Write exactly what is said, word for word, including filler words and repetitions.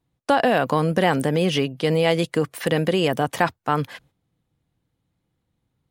ögon brände mig i ryggen när jag gick upp för den breda trappan